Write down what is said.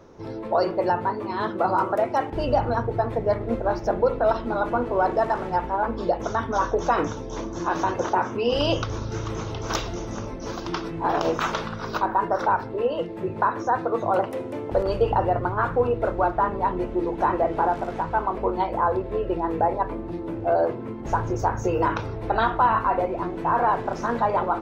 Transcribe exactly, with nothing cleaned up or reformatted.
Poin kedelapannya, bahwa mereka tidak melakukan kejahatan tersebut telah menelepon keluarga dan menyatakan tidak pernah melakukan. Akan tetapi akan tetapi dipaksa terus oleh penyidik agar mengakui perbuatan yang dituduhkan, dan para tersangka mempunyai alibi dengan banyak saksi-saksi. Nah, kenapa ada di antara tersangka yang